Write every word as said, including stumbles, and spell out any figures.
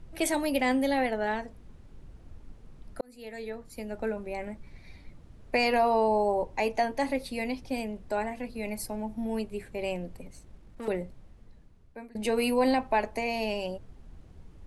Que sea muy grande, la verdad, considero yo, siendo colombiana. Pero hay tantas regiones que en todas las regiones somos muy diferentes. Full. Por ejemplo, yo vivo en la parte